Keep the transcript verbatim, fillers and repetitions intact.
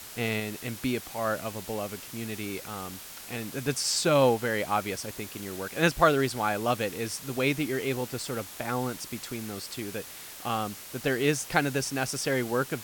and and be a part of a beloved community. Um, and that's so very obvious, I think, in your work. And that's part of the reason why I love it, is the way that you're able to sort of balance between those two, that um, that there is kind of this necessary work of